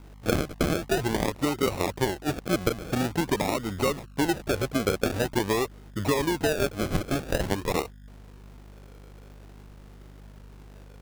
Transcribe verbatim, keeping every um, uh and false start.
غلاطیوں کے ہاتھوں اس کی بدسلوکی کے بعد جج پولیس کو حکم دیتے ہیں کہ وہ جانی کا ایک حامل کرے۔